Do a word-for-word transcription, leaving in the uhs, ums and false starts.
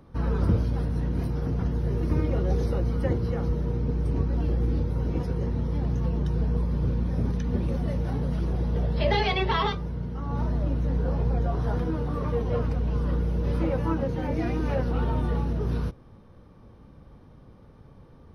刚刚有人手机在叫。陪到原地跑。这也放得下。